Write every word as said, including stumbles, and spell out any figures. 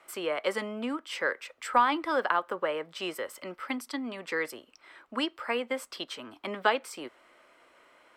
Ecclesia is a new church trying to live out the way of Jesus in Princeton, New Jersey. We pray this teaching invites you